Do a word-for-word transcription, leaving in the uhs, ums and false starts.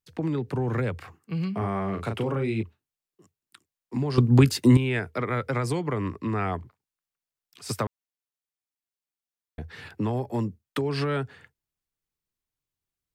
вспомнил про рэп, угу. а, который может быть не р- разобран на составляющие, но он тоже